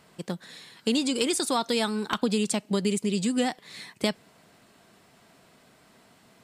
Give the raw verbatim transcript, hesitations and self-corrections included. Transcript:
gitu. Ini juga ini sesuatu yang aku jadi cek buat diri sendiri juga. Tiap